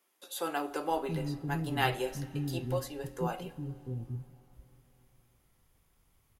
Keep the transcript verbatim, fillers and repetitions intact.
son automóviles, maquinarias, equipos y vestuario.